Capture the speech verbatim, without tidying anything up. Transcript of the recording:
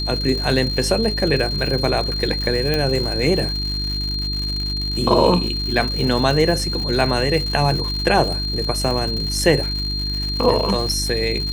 Al, al empezar la escalera me resbalaba porque la escalera era de madera. Y, oh. y, la, y no madera así como la madera estaba lustrada, le pasaban cera. Oh. Entonces